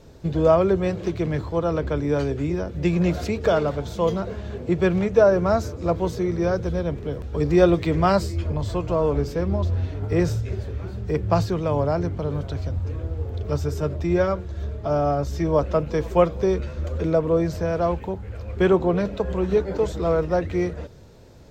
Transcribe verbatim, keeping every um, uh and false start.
Indudablemente que mejora la calidad de vida, dignifica a la persona y permite además la posibilidad de tener empleo. Hoy día lo que más nosotros adolecemos es espacios laborales para nuestra gente. La cesantía ha sido bastante fuerte en la provincia de Arauco, pero con estos proyectos la verdad que